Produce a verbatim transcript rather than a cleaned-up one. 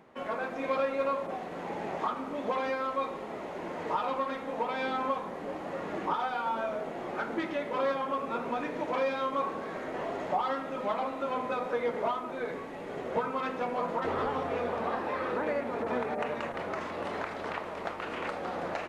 കടച്ചി പറയണം, അൻപ് കുറയാമൽ, அரவணைப்பு குறையாமல், நம்பிக்கை குறையாமல், நன் மதிப்பு குறையாமல் வாழ்ந்து வளர்ந்து வந்த அத்தகைய பாங்கு பொன்மனை சம்பத்